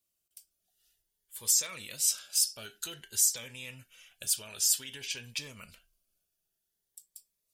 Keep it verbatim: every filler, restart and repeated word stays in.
Forselius spoke good Estonian as well as Swedish and German.